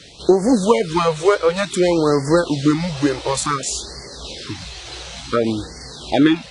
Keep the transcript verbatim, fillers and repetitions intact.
Ovuvu evuvu onye tuo nwevu ugbemu gbem osas. Um I mean